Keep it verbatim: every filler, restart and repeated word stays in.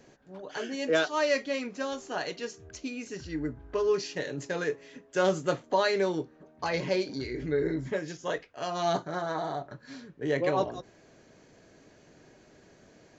And the entire yeah. game does that. It just teases you with bullshit until it does the final I hate you move. It's just like, ah. Uh, yeah, well, go on. I'll,